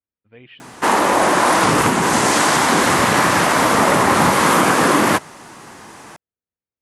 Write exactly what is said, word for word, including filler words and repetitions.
Elevation.